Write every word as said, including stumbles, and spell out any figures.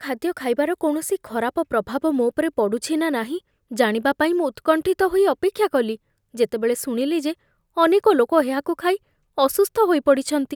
ଖାଦ୍ୟ ଖାଇବାର କୌଣସି ଖରାପ ପ୍ରଭାବ ମୋ ଉପରେ ପଡ଼ୁଛି ନା ନାହିଁ ଜାଣିବା ପାଇଁ ମୁଁ ଉତ୍କଣ୍ଠିତ ହୋଇ ଅପେକ୍ଷା କଲି, ଯେତେବେଳେ ଶୁଣିଲି ଯେ ଅନେକ ଲୋକ ଏହାକୁ ଖାଇ ଅସୁସ୍ଥ ହୋଇପଡ଼ିଛନ୍ତି।